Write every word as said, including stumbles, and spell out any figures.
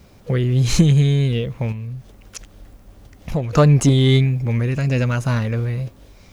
โอ้ยพี่ผมผมโทษจริงผมไม่ได้ตั้งใจจะมาสายเลย